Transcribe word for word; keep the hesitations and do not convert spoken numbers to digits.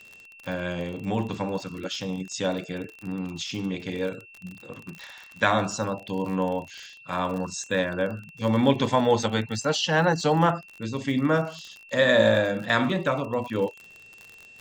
eh, molto famosa quella scena iniziale che mh, scimmie che eh, danzano attorno a uno stele. Insomma, è molto famosa per questa scena. Insomma, questo film è, è ambientato proprio